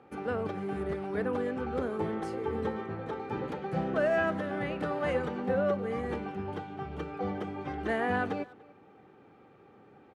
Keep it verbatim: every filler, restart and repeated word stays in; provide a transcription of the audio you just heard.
Blowing and where the wind's blowing to. Well, there ain't no way of knowing that.